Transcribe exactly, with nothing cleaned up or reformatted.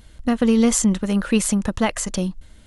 Beverly listened with increasing perplexity.